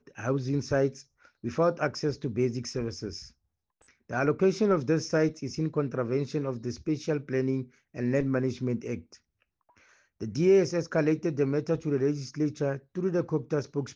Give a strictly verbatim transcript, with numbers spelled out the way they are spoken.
housing sites without access to basic services. The allocation of these sites is in contravention of the Spatial Planning and Land Management Act. The D A has escalated the matter to the legislature through the COGTA spokesperson.